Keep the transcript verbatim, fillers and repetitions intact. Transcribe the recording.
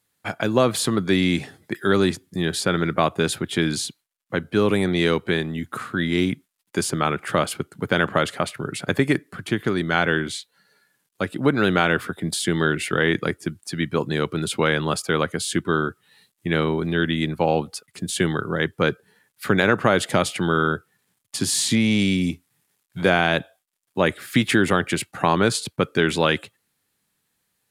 I love some of the the early you know sentiment about this, which is by building in the open, you create this amount of trust with with enterprise customers. I think it particularly matters. Like it wouldn't really matter for consumers, right? Like to to be built in the open this way, unless they're like a super you know nerdy involved consumer, right? But for an enterprise customer to see that like features aren't just promised, but there's like